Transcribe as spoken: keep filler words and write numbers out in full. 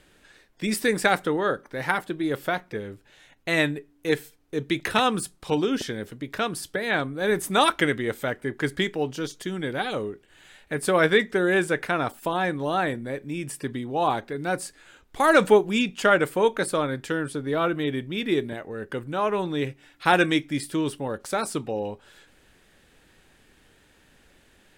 These things have to work. They have to be effective. And if it becomes pollution, if it becomes spam, then it's not going to be effective because people just tune it out. And so I think there is a kind of fine line that needs to be walked. And that's part of what we try to focus on in terms of the automated media network, of not only how to make these tools more accessible,